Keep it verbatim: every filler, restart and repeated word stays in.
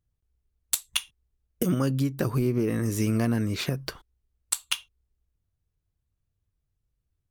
emwe agiitaho ibiri nizingana n'ishatu.